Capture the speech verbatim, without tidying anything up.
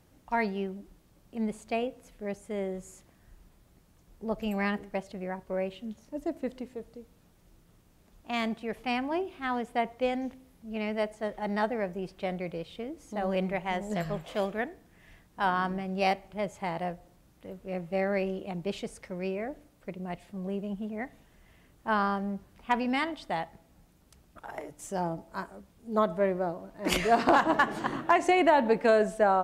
are you in the States versus looking around at the rest of your operations? I'd say fifty fifty. And your family, how has that been? You know, that's a, another of these gendered issues. So mm-hmm. Indra has several children, um, and yet has had a, a very ambitious career, pretty much from leaving here. Um, have you managed that? It's uh, uh, not very well. And uh, I say that because uh,